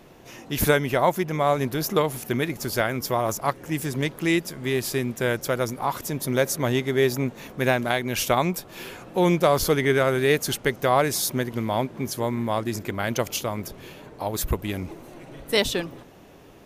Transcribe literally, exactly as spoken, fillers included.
Ich freue mich auch wieder mal in Düsseldorf auf der Medic zu sein, und zwar als aktives Mitglied. Wir sind äh, zweitausendachtzehn zum letzten Mal hier gewesen mit einem eigenen Stand. Und aus Solidarität zu Spectaris Medical Mountains wollen wir mal diesen Gemeinschaftsstand ausprobieren. Sehr schön.